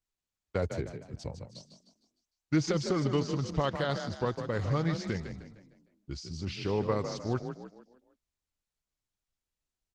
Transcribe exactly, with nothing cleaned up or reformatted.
That's it. That's all. This episode of the Bill Simmons Podcast is brought to you by Honey Stinging. This is a show about sports